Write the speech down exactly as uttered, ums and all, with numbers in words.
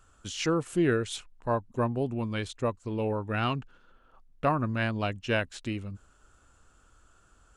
"Sure fierce," Park grumbled when they struck the lower ground. "Darn a man like Jack Stephen."